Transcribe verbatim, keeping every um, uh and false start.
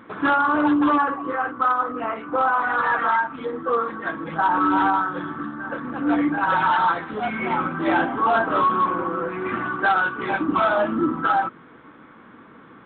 Nang magyagbang ay kwarakin to nagtang nagtakin kaya tuwatoy sa kiyagman